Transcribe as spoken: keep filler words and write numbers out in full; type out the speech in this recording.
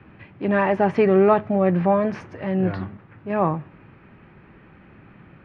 you know, as I said, a lot more advanced and, yeah. yeah.